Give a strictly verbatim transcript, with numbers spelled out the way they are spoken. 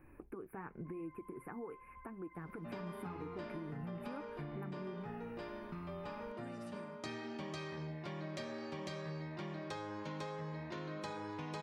Tội phạm về trật tự xã hội tăng mười tám phần trăm so với cùng kỳ năm trước là một nghìn